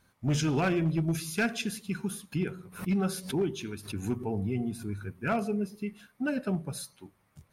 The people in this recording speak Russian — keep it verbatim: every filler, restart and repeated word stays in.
Мы желаем ему всяческих успехов и настойчивости в выполнении своих обязанностей на этом посту.